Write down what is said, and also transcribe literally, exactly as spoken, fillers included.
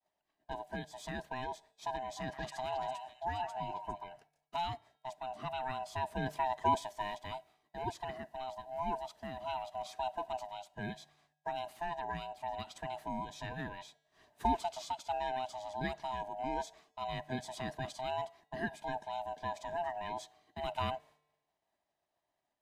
Other pairs of surf wheels, southern and southwest New England, rains will have prepared. Now, there's been heavy rain so far through the course of Thursday, and what's going to happen is that more of this cloud air is going to swap up into these peaks, bringing further rain through the next twenty-four or so hours. forty to sixty millimetres is likely over Wales and other parts of southwest England, perhaps locally even close to one hundred mils, and again,